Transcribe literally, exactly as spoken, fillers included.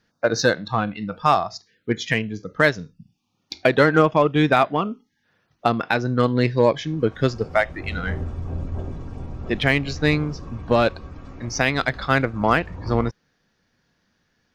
at a certain time in the past, which changes the present. I don't know if I'll do that one um, as a non-lethal option because of the fact that, you know, it changes things, but in saying it, I kind of might, because I want to